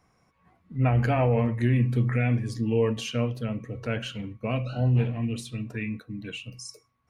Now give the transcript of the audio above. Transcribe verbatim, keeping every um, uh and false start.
Nagawa agreed to grant his lord shelter and protection, but only under certain conditions.